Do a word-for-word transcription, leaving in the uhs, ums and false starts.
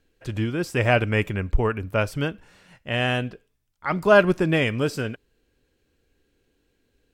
to do this. They had to make an important investment, and I'm glad with the name. Listen,